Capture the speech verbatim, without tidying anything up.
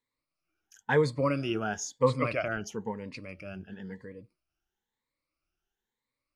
I was born in the U S. Both of my okay. parents were born in Jamaica and, and immigrated.